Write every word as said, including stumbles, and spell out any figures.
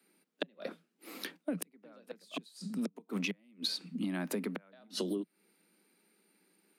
Anyway, I think about that's just the book of James. You know, I think about absolutely.